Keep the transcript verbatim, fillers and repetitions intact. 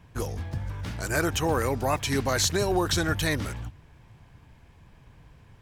An editorial brought to you by Snailworks Entertainment.